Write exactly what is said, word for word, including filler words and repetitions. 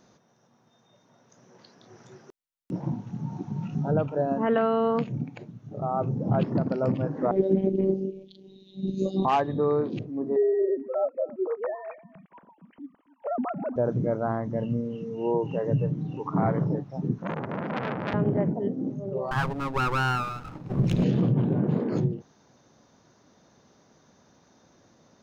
Hello friend. Hello. आप आज का ब्लॉग में स्वागत। आज दोस्त मुझे दर्द कर रहा है, गर्मी वो क्या कहते हैं बुखार जैसा। तो आज मैं बाबा